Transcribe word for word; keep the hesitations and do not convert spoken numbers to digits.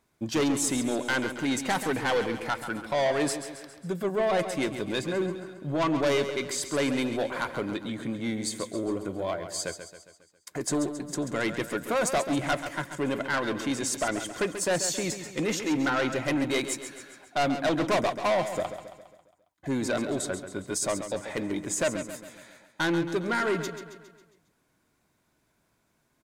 Jane Seymour, Anne of Cleves, Catherine Howard and Catherine Parr is the variety of them. There's no one way of explaining what happened that you can use for all of the wives. So it's all, it's all very different. First up, we have Catherine of Aragon. She's a Spanish princess. She's initially married to Henry the eighth's um, elder brother, Arthur, who's um, also the, the son of Henry the seventh. And the marriage